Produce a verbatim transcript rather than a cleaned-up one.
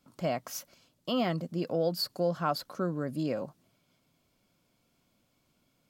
picks, and the Old Schoolhouse Crew review.